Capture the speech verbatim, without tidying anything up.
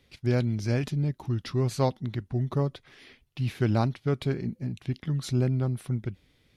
Es werden seltene Kultursorten gebunkert, die für Landwirte in Entwicklungsländern von Bedeutung sind.